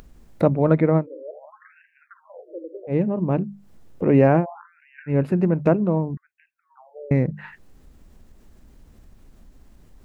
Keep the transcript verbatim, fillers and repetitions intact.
Tampoco la quiero abandonar. Ella es normal, pero ya a nivel sentimental no. eh,